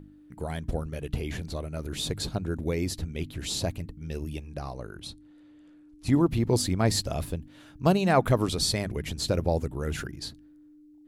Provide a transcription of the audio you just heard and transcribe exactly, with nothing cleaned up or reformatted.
Grind Porn Meditations on another six hundred ways to make your second million dollars. Fewer people see my stuff, and Money Now covers a sandwich instead of all the groceries.